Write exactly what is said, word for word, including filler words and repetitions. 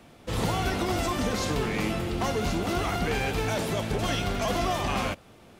Chronicles of history are as rapid as the blink of an eye.